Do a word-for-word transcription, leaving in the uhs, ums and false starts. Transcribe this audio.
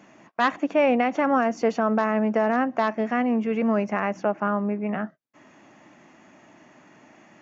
وقتی که عینکمو از چشام برمیدارم دقیقاً اینجوری محیط اطرافمو میبینم.